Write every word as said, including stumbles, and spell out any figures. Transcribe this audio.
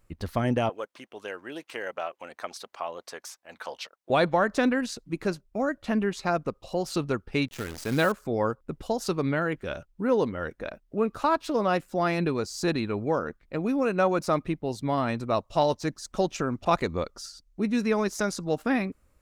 to find out what people there really care about when it comes to politics and culture. Why bartenders? Because bartenders have the pulse of their patrons and therefore the pulse of America, real America. When Kochel and I fly into a city to work and we want to know what's on people's minds about politics, culture, and pocketbooks, we do the only sensible thing.